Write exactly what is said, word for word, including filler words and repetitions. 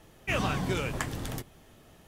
Am I good?